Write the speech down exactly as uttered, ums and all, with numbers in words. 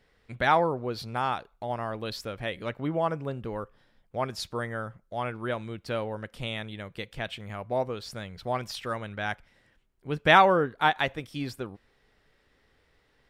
Bauer was not on our list of, hey, like we wanted Lindor, wanted Springer, wanted Real Muto or McCann, you know, get catching help, all those things. Wanted Stroman back. With Bauer, I, I think he's the